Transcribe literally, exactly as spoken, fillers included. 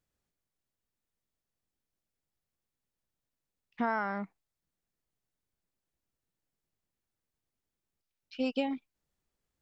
हाँ। ठीक है।